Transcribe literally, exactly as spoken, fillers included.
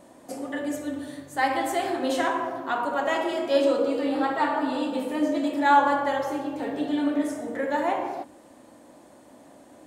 scooter की speed cycle से हमेशा आपको पता है कि ये तेज होती है, तो यहाँ पे आपको यही डिफरेंस भी दिख रहा होगा एक तरफ से कि थर्टी किलोमीटर स्कूटर का है